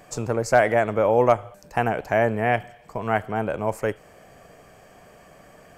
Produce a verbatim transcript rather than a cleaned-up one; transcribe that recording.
until I started getting a bit older. ten out of ten, yeah, couldn't recommend it enough. Like.